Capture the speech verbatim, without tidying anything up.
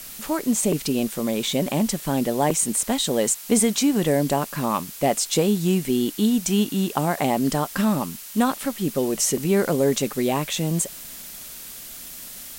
For important safety information and to find a licensed specialist, visit Juvederm dot com. That's J U V E D E R M dot com. Not for people with severe allergic reactions,